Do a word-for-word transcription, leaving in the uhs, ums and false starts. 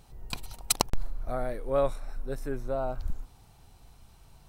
All right, well, this is uh,